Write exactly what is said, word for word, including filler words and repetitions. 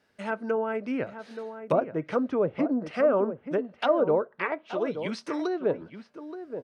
I have no idea. I have no idea. But they come to a hidden town that Eleanor actually used to live in.